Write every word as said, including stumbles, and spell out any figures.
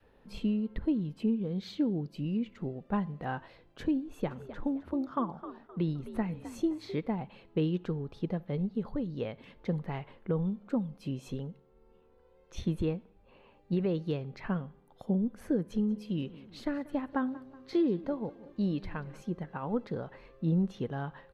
区退役军人事务局主办的“吹响冲锋号，礼赞新时代”为主题的文艺汇演正在隆重举行。期间，一位演唱红色京剧《沙家浜智斗》一场戏的老者引起了